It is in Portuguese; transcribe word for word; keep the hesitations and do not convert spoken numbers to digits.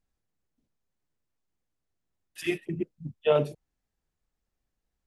Sì, sì, sì, mi piace.